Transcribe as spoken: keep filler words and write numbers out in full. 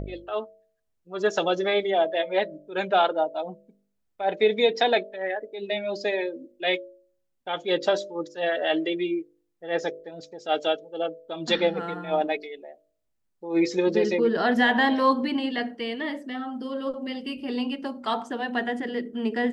खेलता हूँ, मुझे समझ में ही नहीं आता है, मैं तुरंत हार जाता हूँ। पर फिर भी अच्छा लगता है यार खेलने में उसे। लाइक काफी अच्छा स्पोर्ट्स है, हेल्दी भी रह सकते हैं उसके साथ साथ, मतलब कम जगह में खेलने हाँ वाला खेल है, तो इसलिए वजह से भी। बिल्कुल, और ज्यादा लोग भी नहीं लगते हैं ना इसमें, हम दो लोग मिलके खेलेंगे तो कब समय पता चले निकल